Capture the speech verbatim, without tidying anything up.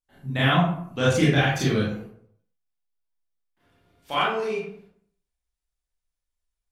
Now, let's get back to it. Finally,